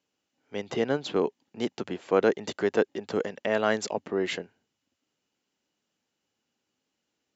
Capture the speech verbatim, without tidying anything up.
Maintenance will need to be further integrated into an airline's operation